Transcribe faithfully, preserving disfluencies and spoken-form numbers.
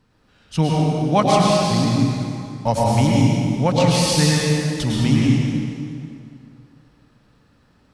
So what you think of me, what you say to me,